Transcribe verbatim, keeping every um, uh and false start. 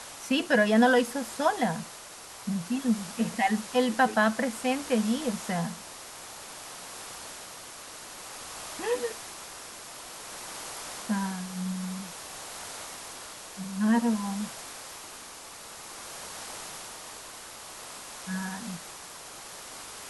Sí, pero ella no lo hizo sola, ¿me entiendes? Está el, el papá presente allí, o sea. Ah, claro. Ay,